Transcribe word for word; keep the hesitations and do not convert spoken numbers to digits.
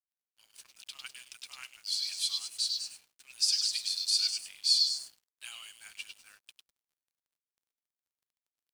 from the time, at the time of songs from the sixties and seventies. Now I imagine they're